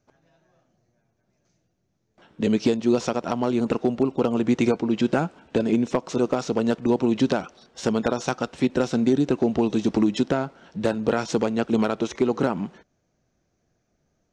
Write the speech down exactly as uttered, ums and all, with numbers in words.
Demikian juga zakat amal yang terkumpul kurang lebih tiga puluh juta dan infak sedekah sebanyak dua puluh juta. Sementara zakat fitrah sendiri terkumpul tujuh puluh juta dan beras sebanyak lima ratus kilogram.